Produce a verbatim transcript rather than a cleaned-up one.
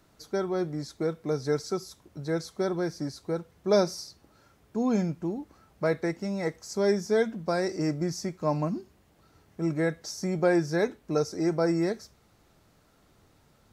square by b square plus z, z square by c square plus two into by taking x y z by a b c common, we will get c by z plus a by x